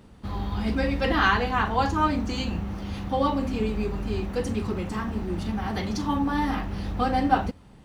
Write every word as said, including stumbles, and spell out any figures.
อ๋อไม่มีปัญหาเลยค่ะเพราะว่าชอบจริงๆเพราะว่าบางทีรีวิวบางทีก็จะมีคนไปจ้างรีวิวใช่ไหมแต่นี่ชอบมากเพราะนั้นแบบ